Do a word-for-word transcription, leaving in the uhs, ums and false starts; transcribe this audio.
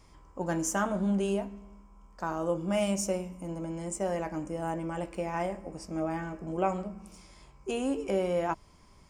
Organizamos un día cada dos meses, en dependencia de la cantidad de animales que haya o que se me vayan acumulando, y eh,